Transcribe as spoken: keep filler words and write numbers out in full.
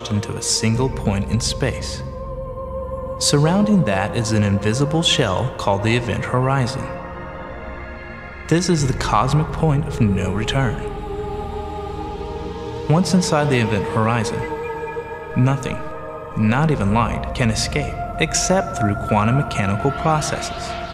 into a single point in space. Surrounding that is an invisible shell called the event horizon. This is the cosmic point of no return. Once inside the event horizon, nothing, not even light, can escape except through quantum mechanical processes.